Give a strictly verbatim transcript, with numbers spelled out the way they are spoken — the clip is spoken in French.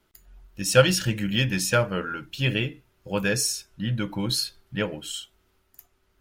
Des services réguliers desservent le Pirée, Rhodes, l'île de Kos, Léros.